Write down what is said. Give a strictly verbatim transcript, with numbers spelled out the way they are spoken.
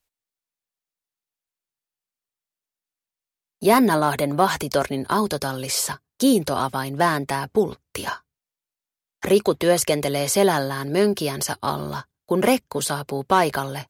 Jännälahden vahtitornin autotallissa kiintoavain vääntää pulttia. Riku työskentelee selällään mönkijänsä alla, kun rekku saapuu paikalle